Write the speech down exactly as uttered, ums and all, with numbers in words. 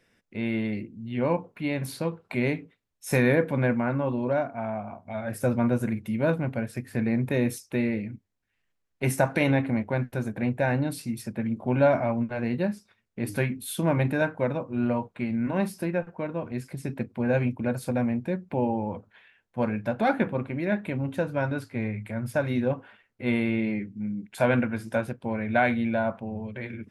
Eh, yo pienso que se debe poner mano dura a, a estas bandas delictivas. Me parece excelente este, esta pena que me cuentas de treinta años si se te vincula a una de ellas. Estoy sumamente de acuerdo. Lo que no estoy de acuerdo es que se te pueda vincular solamente por, por el tatuaje, porque mira que muchas bandas que, que han salido eh, mm, saben representarse por el águila, por el